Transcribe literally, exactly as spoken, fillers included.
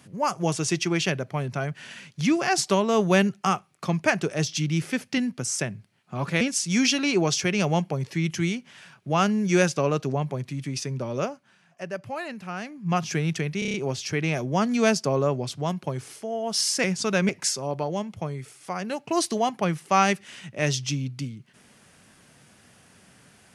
what was the situation at that point in time? U S dollar went up compared to S G D fifteen percent. Okay, it's usually it was trading at one point three three, one U S dollar to one point three three Sing dollar. At that point in time, March twenty twenty, it was trading at one U S dollar was one point four six. So that makes or about one point five, no, close to one point five S G D.